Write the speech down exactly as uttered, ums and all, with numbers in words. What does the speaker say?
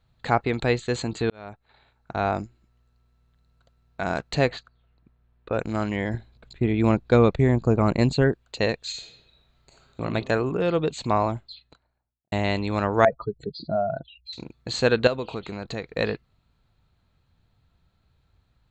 copy and paste this into a, a, a text button on your computer, you want to go up here and click on Insert Text. You want to make that a little bit smaller, and you want to right click this uh, instead of double clicking the text edit.